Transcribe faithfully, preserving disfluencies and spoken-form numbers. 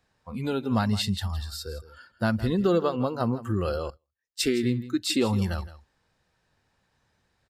이 노래도 많이 신청하셨어요. 남편이 노래방만 가면 불러요. 제이림 끝이 영이라고.